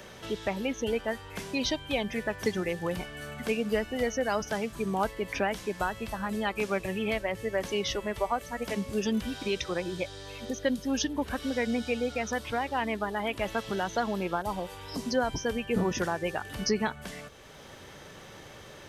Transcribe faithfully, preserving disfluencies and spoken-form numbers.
कि पहले से लेकर केशव की एंट्री तक से जुड़े हुए हैं। लेकिन जैसे जैसे राव साहिब की मौत के ट्रैक के बाद की कहानी आगे बढ़ रही है, वैसे वैसे इस शो में बहुत सारी कंफ्यूजन भी क्रिएट हो रही है। इस कंफ्यूजन को खत्म करने के लिए एक ऐसा ट्रैक आने वाला है, एक ऐसा खुलासा होने वाला है जो आप सभी के होश उड़ा देगा। जी हाँ,